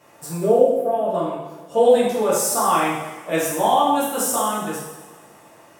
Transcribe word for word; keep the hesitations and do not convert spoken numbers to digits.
There's no problem holding to a sign as long as the sign does